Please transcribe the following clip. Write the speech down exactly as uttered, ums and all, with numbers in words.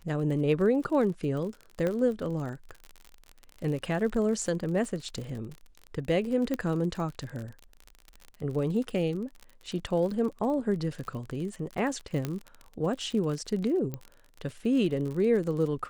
Now in the neighboring cornfield there lived a lark, and the caterpillar sent a message to him to beg him to come and talk to her. And when he came, she told him all her difficulties and asked him what she was to do to feed and rear the little creature